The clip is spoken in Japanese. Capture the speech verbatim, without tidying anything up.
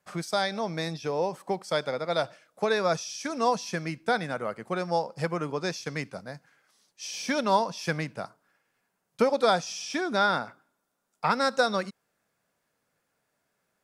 負債の免除を布告されたから、だからこれは主のシェミタになるわけ。これもヘブル語でシェミタね。主のシェミタ。ということは、主があなたの